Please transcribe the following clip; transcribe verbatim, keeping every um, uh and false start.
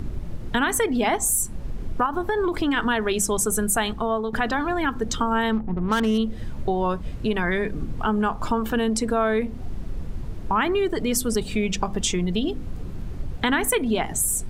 And I said yes, rather than looking at my resources and saying, oh, look, I don't really have the time or the money, or, you know, I'm not confident to go. I knew that this was a huge opportunity, and I said yes.